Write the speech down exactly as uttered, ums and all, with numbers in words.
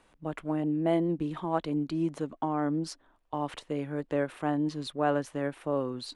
But when men be hot in deeds of arms, oft they hurt their friends as well as their foes.